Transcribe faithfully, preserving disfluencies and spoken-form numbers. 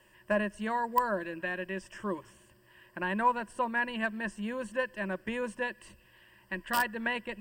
that it's your word and that it is truth. And I know that so many have misused it and abused it and tried to make it